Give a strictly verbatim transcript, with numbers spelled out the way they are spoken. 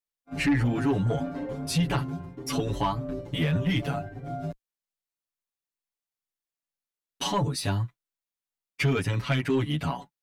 置入肉末、鸡蛋、葱花、盐粒等。泡虾，浙江台州一道